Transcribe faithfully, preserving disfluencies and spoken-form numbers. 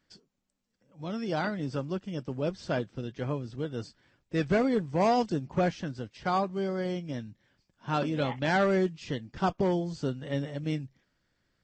one of the ironies, I'm looking at the website for the Jehovah's Witness. They're very involved in questions of child rearing and how, you know, yeah. marriage and couples. And, and I mean,